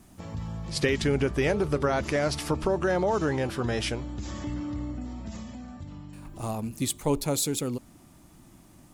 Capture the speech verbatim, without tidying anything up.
Stay tuned at the end of the broadcast for program ordering information. Um, these protesters are